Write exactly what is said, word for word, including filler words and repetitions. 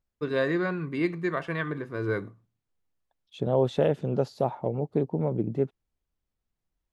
غالبا بيكذب عشان يعمل اللي في مزاجه. عشان هو شايف ان ده الصح، وممكن يكون ما بيكدبش.